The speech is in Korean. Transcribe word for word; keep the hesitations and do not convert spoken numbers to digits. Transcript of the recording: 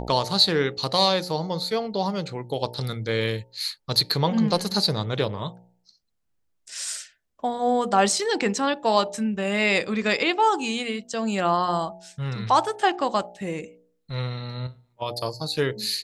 그러니까 사실 바다에서 한번 수영도 하면 좋을 것 같았는데 아직 그만큼 음. 따뜻하진 않으려나? 어, 날씨는 괜찮을 것 같은데, 우리가 일 박 이 일 일정이라 좀 음, 빠듯할 것 같아. 음, 맞아. 사실